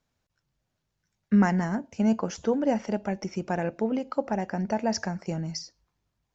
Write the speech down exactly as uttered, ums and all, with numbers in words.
Maná tiene costumbre hacer participar al público para cantar las canciones.